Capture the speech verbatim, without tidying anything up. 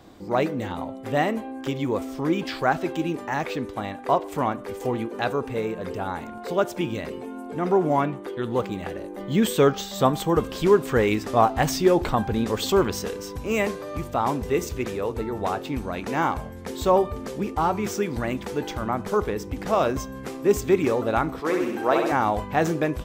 right now. Then give you a free traffic gating action plan up front before you ever pay a dime. So let's begin. Number one, you're looking at it. You search some sort of keyword phrase about S E O company or services, and you found this video that you're watching right now. So we obviously ranked for the term on purpose because this video that I'm creating right now hasn't been